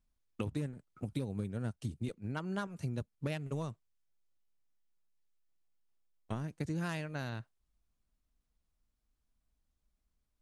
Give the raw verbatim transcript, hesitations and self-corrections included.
Đầu tiên mục tiêu của mình đó là kỷ niệm năm năm thành lập band đúng không? Đấy, cái thứ hai đó là